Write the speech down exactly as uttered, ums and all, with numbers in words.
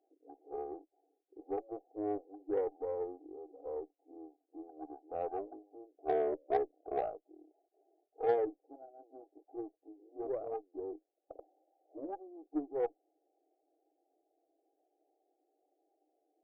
with her. And then before we got married and had kids, we would have not only been tall, but blackish. Alright, so we get the question here one day. Who do you think I'm